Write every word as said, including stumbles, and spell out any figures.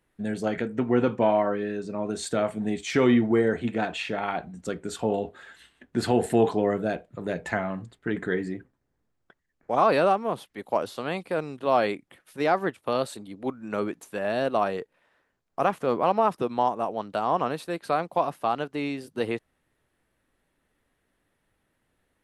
and there's like a, the, where the bar is and all this stuff, and they show you where he got shot. And it's like this whole this whole folklore of that of that town. It's pretty crazy. Wow, yeah, that must be quite something. And like for the average person, you wouldn't know it's there. Like I'd have to, I might have to mark that one down honestly, because I'm quite a fan of these the